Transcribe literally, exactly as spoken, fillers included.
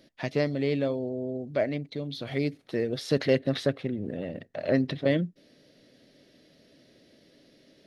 هتعمل ايه لو بقى نمت يوم صحيت بس لقيت نفسك في ال... انت فاهم؟